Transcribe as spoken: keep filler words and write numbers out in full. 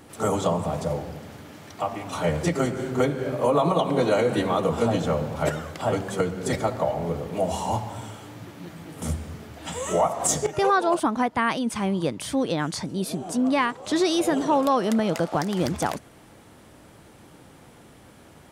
佢好爽快就答應，係啊，即係佢佢我諗一諗嘅就喺個電話度，跟住就係佢佢即刻講㗎啦，哇嚇 ，what？ 電話中爽快答應參與演出，也讓陳奕迅驚訝。只是 Eason 透露，原本有個管理員角